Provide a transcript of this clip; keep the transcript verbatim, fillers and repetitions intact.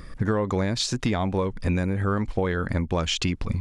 The girl glanced at the envelope and then at her employer and blushed deeply.